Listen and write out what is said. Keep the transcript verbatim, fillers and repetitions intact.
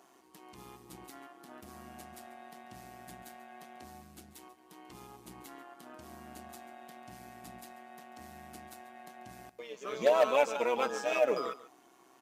Я вас провоцирую.